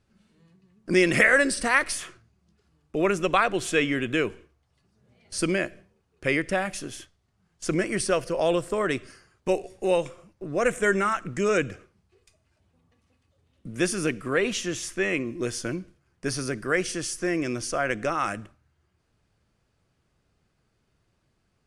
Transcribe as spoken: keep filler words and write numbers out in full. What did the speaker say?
And the inheritance tax, but what does the Bible say you're to do? Submit. Pay your taxes. Submit yourself to all authority. But, well, what if they're not good? This is a gracious thing, listen. This is a gracious thing in the sight of God.